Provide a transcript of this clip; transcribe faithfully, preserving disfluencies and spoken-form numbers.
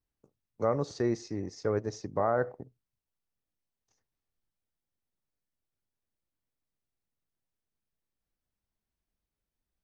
Agora eu não sei se, se é desse barco.